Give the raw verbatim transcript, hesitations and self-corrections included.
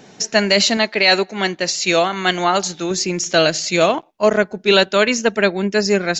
Es tendeixen a crear documentació amb manuals d'ús i instal·lació o recopilatoris de preguntes i respostes.